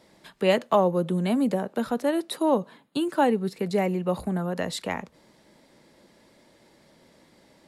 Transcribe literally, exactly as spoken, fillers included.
باید آب و دونه میداد. به خاطر تو این کاری بود که جلیل با خانواده‌اش کرد.